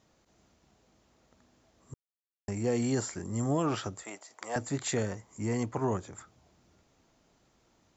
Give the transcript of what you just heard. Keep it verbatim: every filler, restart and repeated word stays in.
я если не можешь ответить не отвечай я не против